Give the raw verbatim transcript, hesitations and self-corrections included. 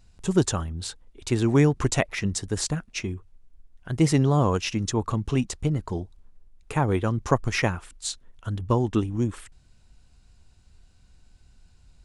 At other times, it is a real protection to the statue, and is enlarged into a complete pinnacle, carried on proper shafts and boldly roofed.